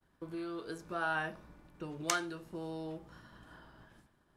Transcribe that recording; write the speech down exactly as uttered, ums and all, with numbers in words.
Review is by the wonderful